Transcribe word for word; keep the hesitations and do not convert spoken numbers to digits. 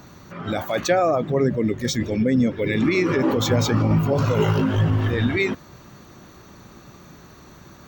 la fachada acorde con lo que es el convenio con el B I D. Esto se hace con fondos del B I D.